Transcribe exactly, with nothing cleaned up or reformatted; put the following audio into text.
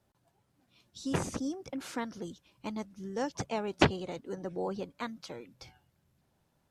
He seemed unfriendly and had looked irritated when the boy had entered.